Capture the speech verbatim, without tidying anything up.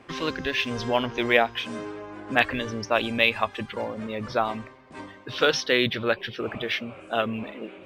Conflict addition is one of the reaction mechanisms that you may have to draw in the exam. The first stage of electrophilic addition um,